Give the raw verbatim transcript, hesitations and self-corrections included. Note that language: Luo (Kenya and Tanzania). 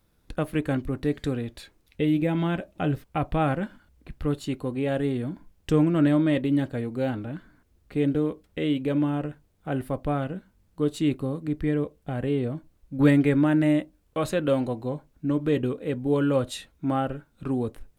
African Protectorate. E higa mar apar prochiko gi ariyo, tong'no ne omedi nyaka Uganda, kendo e higa mar apar gochiko gi piero ariyo, gwenge mane osedongogo nobedo e bwo loch mar ruoth